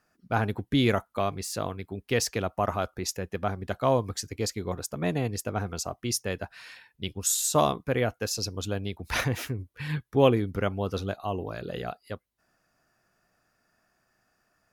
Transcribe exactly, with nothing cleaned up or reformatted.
vähän niin kuin piirakkaa, missä on niin kuin keskellä parhaat pisteet, ja vähän mitä kauemmaksi sitä keskikohdasta menee, niin sitä vähemmän saa pisteitä, niin kuin saa periaatteessa semmoiselle niin kuin puoliympyrän muotoiselle alueelle, ja, ja